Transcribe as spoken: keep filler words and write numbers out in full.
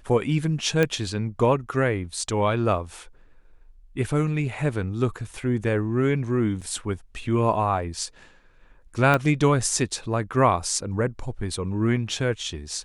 for even churches and God graves do I love. If only heaven looketh through their ruined roofs with pure eyes. Gladly do I sit like grass and red poppies on ruined churches,